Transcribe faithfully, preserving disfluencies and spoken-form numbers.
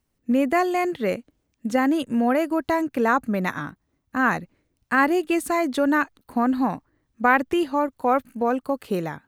Netherlands ᱨᱮ ᱡᱟᱹᱱᱤᱡ ᱢᱚᱬᱮ ᱜᱚᱴᱟᱝ ᱠᱞᱟᱵ ᱢᱮᱱᱟᱜᱼᱟ ᱟᱨ ᱟᱨᱮ ᱜᱮᱥᱟᱭ ᱡᱚᱱᱟ ᱠᱷᱚᱱ ᱦᱚᱸ ᱵᱟᱹᱲᱛᱤ ᱦᱚᱲ ᱠᱚᱨᱯᱷᱵᱚᱞ ᱠᱚ ᱠᱷᱮᱞᱟ ᱾